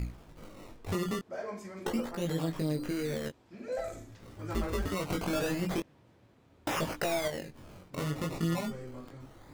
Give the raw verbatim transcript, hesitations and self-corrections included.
Bah comme si même quand les gens qui ont été euh, on a mal fait en fait la réalité sur cas euh, confinement